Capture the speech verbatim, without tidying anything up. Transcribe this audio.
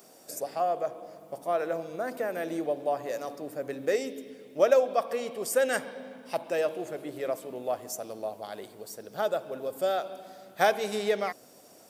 الصحابة وقال لهم: ما كان لي والله أن أطوف بالبيت ولو بقيت سنة حتى يطوف به رسول الله صلى الله عليه وسلم. هذا هو الوفاء، هذه هي مع